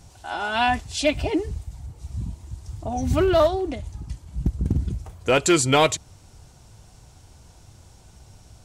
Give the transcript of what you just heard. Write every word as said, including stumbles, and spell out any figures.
Uh, chicken. Overload. That does not...